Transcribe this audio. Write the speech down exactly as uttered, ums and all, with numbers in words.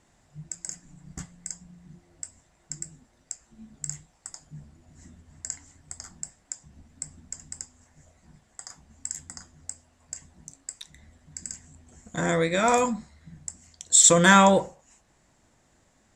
There we go. So now